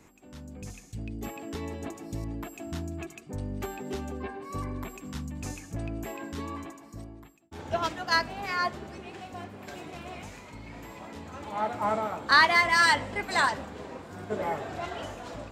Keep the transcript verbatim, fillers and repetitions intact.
तो हम लोग आ गए हैं आज are are are are R triple R